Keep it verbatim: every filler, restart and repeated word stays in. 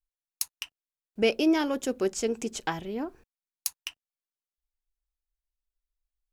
Be inyalo chopo chieng' tich ariyo